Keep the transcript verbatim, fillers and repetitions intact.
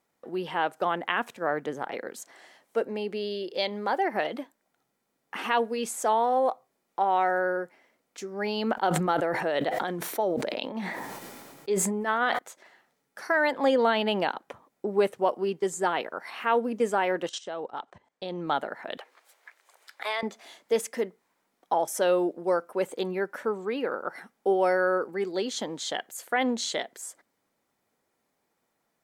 we have gone after our desires. But maybe in motherhood, how we saw our dream of motherhood unfolding is not currently lining up with what we desire, how we desire to show up in motherhood. And this could also work within your career or relationships, friendships.